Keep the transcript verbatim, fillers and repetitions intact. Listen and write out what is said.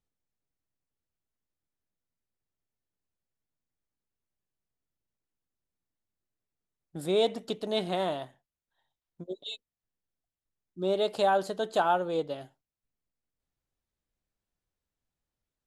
वेद कितने हैं? मेरे मेरे ख्याल से तो चार वेद हैं।